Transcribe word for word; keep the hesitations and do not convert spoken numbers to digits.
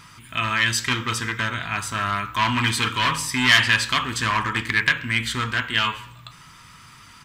uh, S Q L procedure as a common user called C hash hash card, which I already created. Make sure that you have